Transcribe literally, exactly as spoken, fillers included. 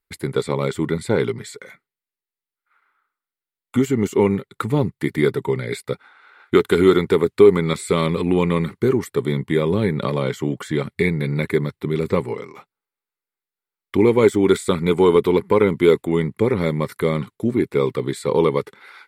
viestintäsalaisuuden säilymiseen. Kysymys on kvanttitietokoneista, jotka hyödyntävät toiminnassaan luonnon perustavimpia lainalaisuuksia ennen näkemättömillä tavoilla. Tulevaisuudessa ne voivat olla parempia kuin parhaimmatkaan kuviteltavissa olevat